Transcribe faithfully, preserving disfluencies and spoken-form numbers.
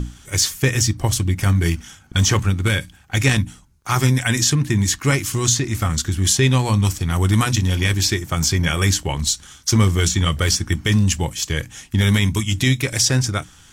as fit as he possibly can be and chomping at the bit. Again, having, and it's something, it's great for us City fans because we've seen All or Nothing. I would imagine nearly every City fan's seen it at least once. Some of us, you know, basically binge watched it. You know what I mean? But you do get a sense of that